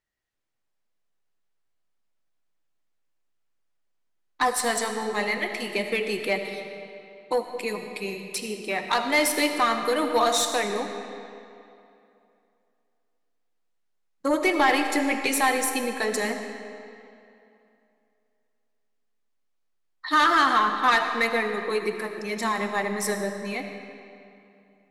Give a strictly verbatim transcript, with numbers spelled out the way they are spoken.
अच्छा अच्छा, वो वाले ना, ठीक है फिर, ठीक है। ओके ओके ठीक है, अब ना इसको एक काम करो, वॉश कर लो। दो तीन बारीक, जब मिट्टी सारी इसकी निकल जाए। हाँ हाँ हाँ, हाथ में कर लो, कोई दिक्कत नहीं है, झाड़े वारे में जरूरत नहीं है।